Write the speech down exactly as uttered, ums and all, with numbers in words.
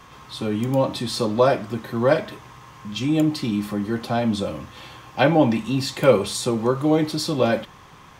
So you want to select the correct G M T for your time zone. I'm on the East Coast, so we're going to select